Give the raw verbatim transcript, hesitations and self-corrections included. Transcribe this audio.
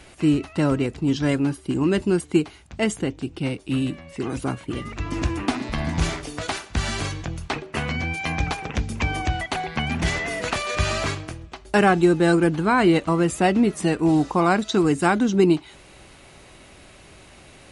teorije književnosti i umetnosti, estetike i filozofije. Radio Beograd dva je ove sedmice u Kolarčevoj zadužbini